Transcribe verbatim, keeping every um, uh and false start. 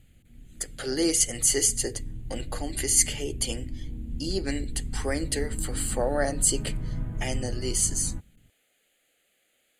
The police insisted on confiscating even the printer for forensic analysis.